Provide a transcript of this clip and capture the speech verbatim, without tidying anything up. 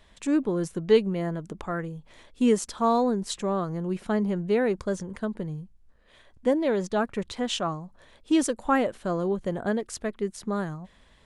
Drupal is the big man of the party. He is tall and strong, and we find him very pleasant company. Then there is Doctor Teschall. He is a quiet fellow with an unexpected smile.